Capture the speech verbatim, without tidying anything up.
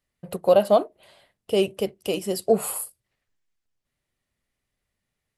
tu corazón que, que, que dices, uff,